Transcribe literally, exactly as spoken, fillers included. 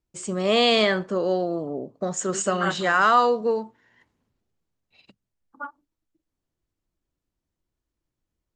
Crescimento ou construção de algo.